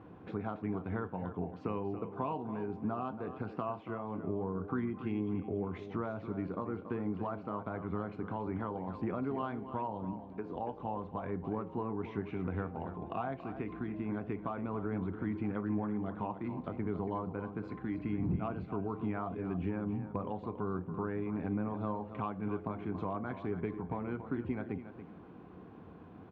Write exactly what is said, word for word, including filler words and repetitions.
actually happening with the hair follicle. So the problem is not that testosterone or creatine or stress or these other things, lifestyle factors, are actually causing hair loss. The underlying problem is all caused by a blood flow restriction of the hair follicle. I actually take creatine. I take five milligrams of creatine every morning in my coffee. I think there's a lot of benefits to creatine, not just for working out in the gym, but also for brain and mental health, cognitive function. So I'm actually a big proponent of creatine. I think